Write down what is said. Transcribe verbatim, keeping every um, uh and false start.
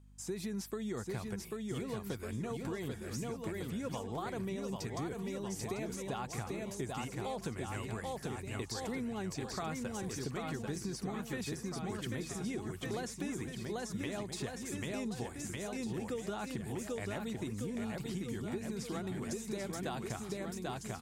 Decisions for your Decisions company. For your you look company. for the no-brainers. No brainer. If you have a lot of mailing to do, Stamps dot com is the ultimate no-brainer. It streamlines your processes to make your business more efficient, which makes you less busy. Less mail checks, mail invoice, mail legal documents, and everything you need to keep your business running with Stamps dot com.